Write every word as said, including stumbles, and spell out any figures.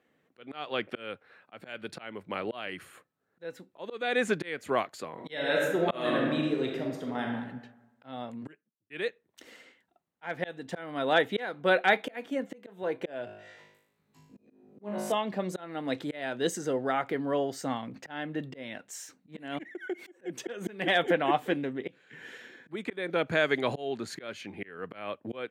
but not like the I've had the time of my life. That's although that is a dance rock song. Yeah, that's the one um, that immediately comes to my mind. Um, did it? I've had the time of my life, yeah, but I, I can't think of like a when a song comes on and I'm like, yeah, this is a rock and roll song, time to dance. You know, it doesn't happen often to me. We could end up having a whole discussion here about what